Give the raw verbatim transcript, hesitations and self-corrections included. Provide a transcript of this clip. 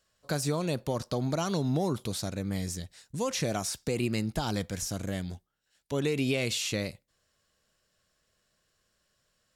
L'occasione porta un brano molto sanremese, voce era sperimentale per Sanremo, poi lei riesce